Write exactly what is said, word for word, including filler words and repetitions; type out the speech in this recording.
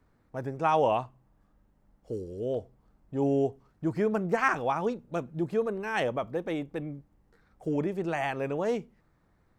หมายถึงเราเหรอโหยูยูคิดว่ามันยากเหรอวะเฮ้ยแบบยูคิดว่ามันง่ายเหรอแบบได้ไปเป็นครูที่ฟินแลนด์เลยนะเว้ย